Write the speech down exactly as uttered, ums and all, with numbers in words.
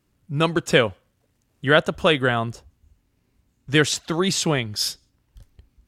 Number two, you're at the playground. There's three swings.